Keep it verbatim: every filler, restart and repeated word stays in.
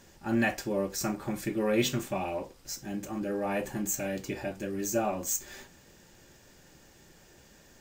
a network, some configuration files, and on the right hand side you have the results.